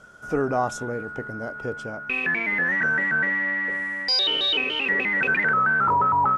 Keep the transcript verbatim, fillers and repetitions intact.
third oscillator picking that pitch up.